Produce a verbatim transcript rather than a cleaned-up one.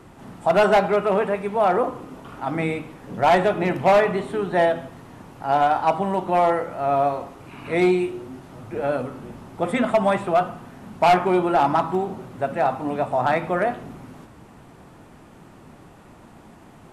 সদা জাগ্ৰত হৈ থাকিব আৰু আমি ৰাইজক নিৰ্ভয় দিছোঁ যে আপোনালোকৰ এই কঠিন সময়ছোৱাত পাৰ কৰিবলৈ আমাকো যাতে আপোনালোকে সহায় কৰে।